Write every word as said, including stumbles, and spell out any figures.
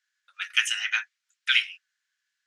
มันก็จะได้แบบกลิ่น